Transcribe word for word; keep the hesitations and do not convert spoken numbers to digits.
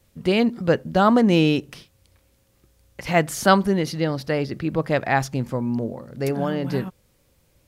Dan, but Dominique had something that she did on stage that people kept asking for more. They wanted oh, wow. to